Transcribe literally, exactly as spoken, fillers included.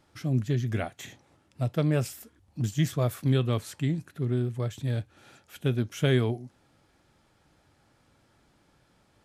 muszą gdzieś grać. Natomiast Zdzisław Miodowski, który właśnie wtedy przejął